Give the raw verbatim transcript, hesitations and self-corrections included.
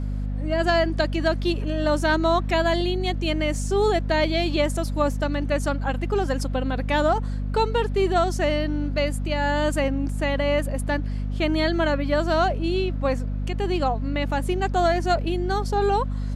Ya saben, Tokidoki, los amo. Cada línea tiene su detalle y estos justamente son artículos del supermercado convertidos en bestias, en seres. Están genial, maravilloso y pues, ¿qué te digo? Me fascina todo eso y no solo